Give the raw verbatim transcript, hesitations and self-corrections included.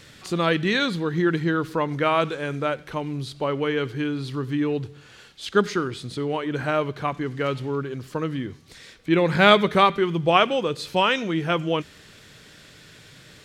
and ideas. We're here to hear from God, and that comes by way of His revealed Scriptures. And so we want you to have a copy of God's Word in front of you. If you don't have a copy of the Bible, that's fine. We have one